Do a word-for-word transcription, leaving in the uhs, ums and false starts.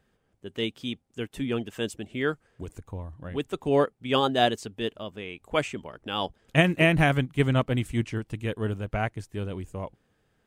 that they keep their two young defensemen here. With the core, right. With the core. Beyond that, it's a bit of a question mark. Now, And and haven't given up any future to get rid of the Backes deal that we thought